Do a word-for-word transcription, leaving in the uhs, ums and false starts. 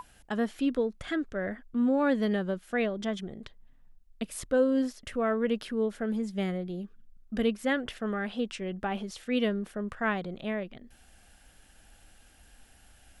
of a feeble temper more than of a frail judgment, exposed to our ridicule from his vanity, but exempt from our hatred by his freedom from pride and arrogance.